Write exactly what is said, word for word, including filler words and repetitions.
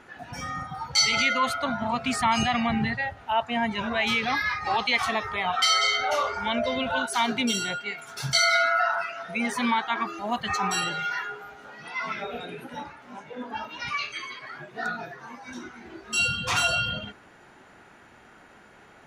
देखिए दोस्तों, बहुत ही शानदार मंदिर है, आप यहाँ जरूर आइएगा, बहुत ही अच्छा लगता है। यहाँ मन को बिल्कुल शांति मिल जाती है। विंध्यवासिनी माता का बहुत अच्छा मंदिर है।